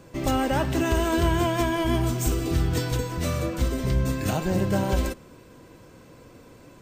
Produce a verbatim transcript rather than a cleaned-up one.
para atrás. La verdad